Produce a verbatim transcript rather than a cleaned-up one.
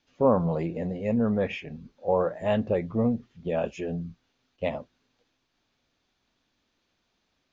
firmly in the intermission or Anti-Grundtvigian camp.